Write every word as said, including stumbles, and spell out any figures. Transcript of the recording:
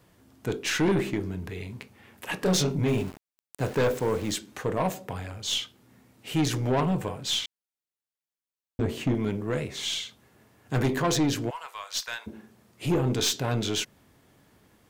the true human being, that doesn't mean that therefore he's put off by us. He's one of us, the human race. And because he's one of us, then he understands us.